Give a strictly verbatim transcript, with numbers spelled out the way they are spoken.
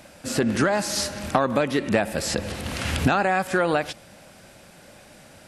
To address our budget deficit, not after election.